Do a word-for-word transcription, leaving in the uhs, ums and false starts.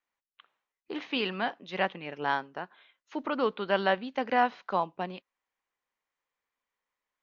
Il film, girato in Irlanda, fu prodotto dalla Vitagraph Company.